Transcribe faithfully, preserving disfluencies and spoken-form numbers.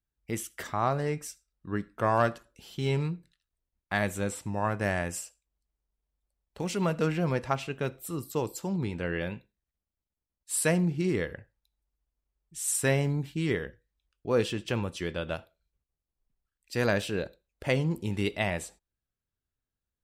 His colleagues regard him as a smartass. 同事们都认为他是个自作聪明的人。Same here. Same here. 我也是这么觉得的。接下来是 pain in the ass.